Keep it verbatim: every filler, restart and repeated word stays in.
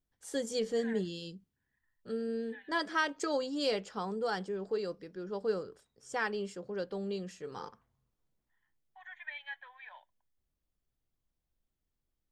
四季分明。嗯，那它昼夜长短就是会有，比比如说会有夏令时或者冬令时吗？欧洲这边应该都有。